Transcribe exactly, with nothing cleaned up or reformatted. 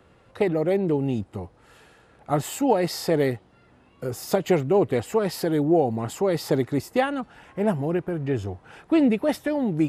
che lo rende unito al suo essere eh, sacerdote, al suo essere uomo, al suo essere cristiano, è l'amore per Gesù. Quindi questo è un